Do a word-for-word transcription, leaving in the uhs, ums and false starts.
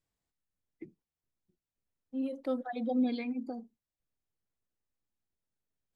ये तो भाई जब मिलेंगे तो